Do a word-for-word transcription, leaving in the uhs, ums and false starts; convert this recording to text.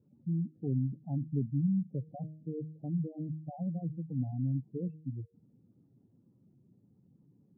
und Ampledin verfasste Condon zahlreiche Romane und Hörspiele.